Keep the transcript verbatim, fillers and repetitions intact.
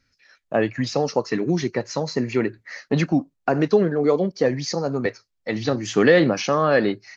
Avec huit cents, je crois que c'est le rouge, et quatre cents, c'est le violet. Mais du coup, admettons une longueur d'onde qui a huit cents nanomètres. Elle vient du Soleil, machin, elle est,